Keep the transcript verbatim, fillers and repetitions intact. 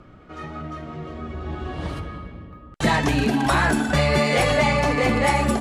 Jadi manten.